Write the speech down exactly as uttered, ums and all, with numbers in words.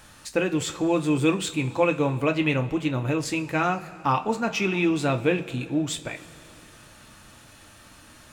v stredu schôdzu s ruským kolegom Vladimírom Putinom v Helsinkách a označili ju za veľký úspech.